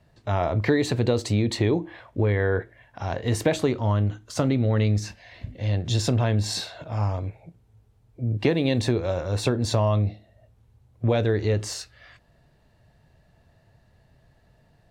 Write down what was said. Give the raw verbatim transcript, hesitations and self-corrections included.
Uh, I'm curious if it does to you too, where uh, especially on Sunday mornings and just sometimes um, getting into a, a certain song, whether it's